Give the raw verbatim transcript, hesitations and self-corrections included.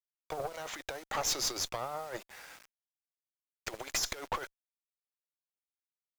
But when every day passes us by, the weeks go quick.